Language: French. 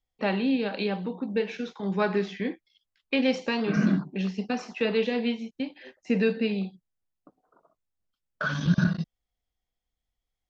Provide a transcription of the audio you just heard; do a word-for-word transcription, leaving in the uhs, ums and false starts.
Italie, il y a beaucoup de belles choses qu'on voit dessus. Et l'Espagne aussi. Je ne sais pas si tu as déjà visité ces deux pays.